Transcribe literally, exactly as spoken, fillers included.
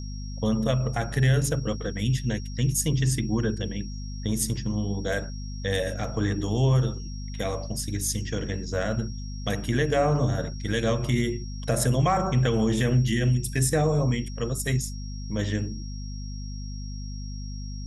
quanto a, a criança propriamente, né, que tem que se sentir segura também, tem que se sentir num lugar é, acolhedor, que ela consiga se sentir organizada. Mas que legal, Nohara, que legal que está sendo um marco. Então, hoje é um dia muito especial realmente para vocês, imagino.